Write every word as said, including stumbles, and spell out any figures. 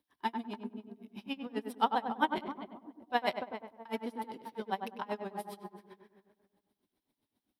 I mean, he was all I wanted, but I just didn't feel like I was